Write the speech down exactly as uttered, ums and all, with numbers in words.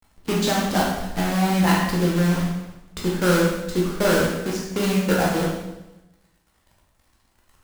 He jumped up and ran back to the room, to her, to her, his queen forever.